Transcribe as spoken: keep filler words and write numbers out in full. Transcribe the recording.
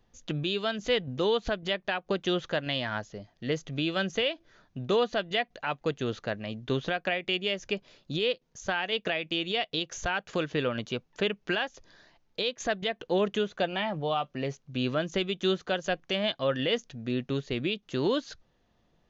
List B one से दो subject आपको चूज करने यहाँ से, लिस्ट बी वन से दो सब्जेक्ट आपको चूज करने। दूसरा क्राइटेरिया इसके, ये सारे क्राइटेरिया एक साथ फुलफिल होने चाहिए। फिर प्लस एक सब्जेक्ट और चूज करना है, वो आप लिस्ट बी वन से भी चूज कर सकते हैं और लिस्ट बी टू से भी चूज